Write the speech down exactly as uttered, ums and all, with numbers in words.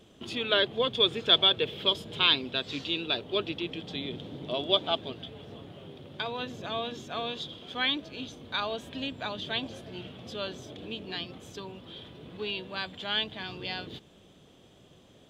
You like, what was it about the first time that you didn't like? What did he do to you, or what happened? I was, I was, I was trying to eat. I was sleep. I was trying to sleep. It was midnight, so we, we have drank and we have.